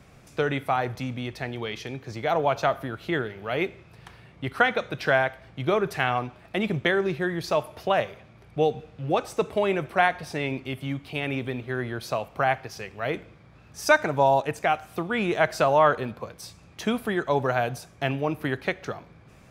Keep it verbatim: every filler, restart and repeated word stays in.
thirty-five D B attenuation, because you got to watch out for your hearing, right? You crank up the track, you go to town, and you can barely hear yourself play. Well, what's the point of practicing if you can't even hear yourself practicing, right? Second of all, it's got three X L R inputs, two for your overheads and one for your kick drum.